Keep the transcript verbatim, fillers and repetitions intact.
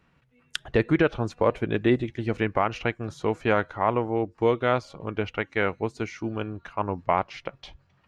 Der Gütertransport findet lediglich auf den Bahnstrecken Sofia–Karlovo–Burgas und der Strecke Russe–Schumin–Kranobat statt.